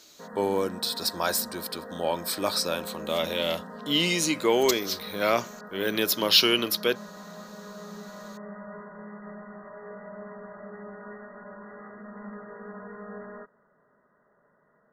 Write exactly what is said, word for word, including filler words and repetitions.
Und das meiste dürfte morgen flach sein, von daher easy going, ja. Wir werden jetzt mal schön ins Bett.